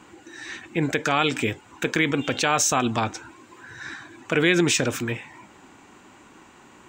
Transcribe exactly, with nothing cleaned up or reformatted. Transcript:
इंतकाल के तकरीबन पचास साल बाद परवेज़ मुशर्रफ ने